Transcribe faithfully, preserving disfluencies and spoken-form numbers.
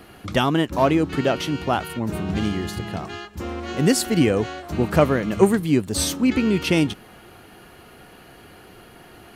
dominant audio production platform for many years to come. In this video, we'll cover an overview of the sweeping new changes